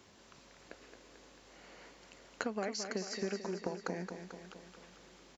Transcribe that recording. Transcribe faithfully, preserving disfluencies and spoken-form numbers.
Ковальская сверхглубокая.